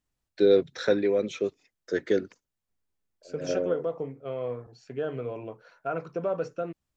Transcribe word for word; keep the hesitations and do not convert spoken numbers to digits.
بتخلي وان شوت كده. بس انت شكلك بقى كنت اه بس جامد والله. انا كنت بقى بستنى